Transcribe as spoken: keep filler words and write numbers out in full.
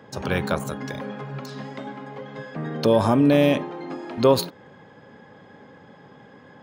Spray कर सकते हैं। तो हमने दोस्त